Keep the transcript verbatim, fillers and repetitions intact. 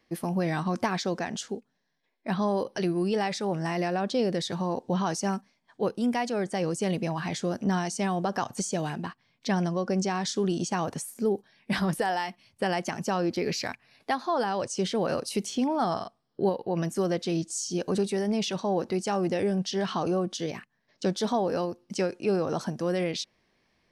峰会，然后大受感触。然后李如一来说我们来聊聊这个的时候，我好像我应该就是在邮件里边我还说，那先让我把稿子写完吧，这样能够更加梳理一下我的思路，然后再来再来讲教育这个事儿。但后来我其实我有去听了我我们做的这一期，我就觉得那时候我对教育的认知好幼稚呀，就之后我又就又有了很多的认识。